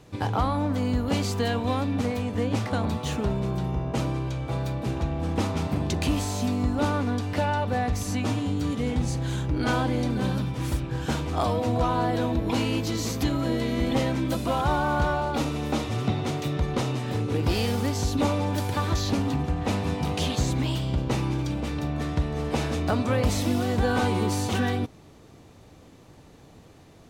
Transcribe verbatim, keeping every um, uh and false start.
I only wish that one day they come true. To kiss you on a car back seat is not enough. Oh, why don't we just do it in the bar? Reveal this mold of passion, kiss me, embrace me with all your strength.